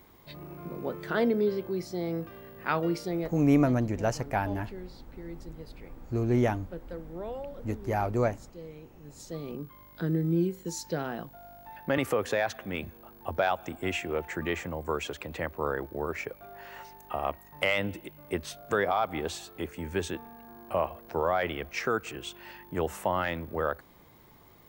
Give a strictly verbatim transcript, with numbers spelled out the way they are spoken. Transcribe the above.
what kind of music we sing, how we sing it. พรุ่งนี้มันวันหยุดราชการนะรู้หรือยังหยุดยาวด้วย underneath the style. Many folks ask me about the issue of traditional versus contemporary worship, uh, and it's very obvious if you visit a variety of churches, you'll find where a